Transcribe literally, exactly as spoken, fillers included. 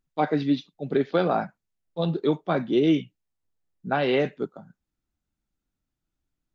placa de vídeo que eu comprei foi lá. Quando eu paguei, na época,